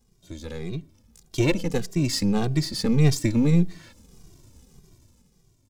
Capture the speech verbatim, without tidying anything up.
του Ισραήλ και έρχεται αυτή η συνάντηση σε μια στιγμή